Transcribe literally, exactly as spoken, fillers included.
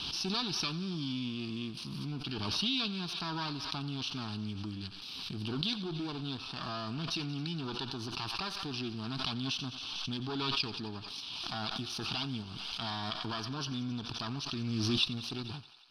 Селялись они внутри России, они оставались, конечно, они были и в других губерниях, но тем не менее вот эта закавказская жизнь, она, конечно, наиболее отчетливо их сохранила. Возможно, именно потому, что иноязычная среда.